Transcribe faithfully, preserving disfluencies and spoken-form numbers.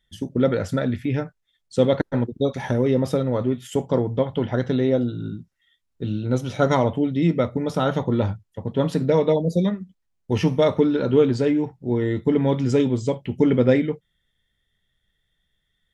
السوق كلها بالاسماء اللي فيها، سواء بقى كان المضادات الحيويه مثلا وادويه السكر والضغط والحاجات اللي هي ال- اللي الناس بتحتاجها على طول دي، بكون مثلا عارفها كلها. فكنت بمسك دواء دواء مثلا، واشوف بقى كل الادويه اللي زيه وكل المواد اللي زيه بالظبط وكل بدايله.